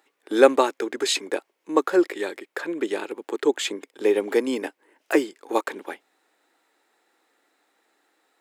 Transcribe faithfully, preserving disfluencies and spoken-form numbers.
ꯂꯝꯕꯥ ꯇꯧꯔꯤꯕꯁꯤꯡꯗ ꯃꯈꯜ ꯀꯌꯥꯒꯤ ꯈꯟꯕ ꯌꯥꯔꯕ ꯄꯣꯠꯊꯣꯛꯁꯤꯡ ꯂꯩꯔꯝꯒꯅꯤꯅ ꯑꯩ ꯋꯥꯈꯟ ꯋꯥꯏ꯫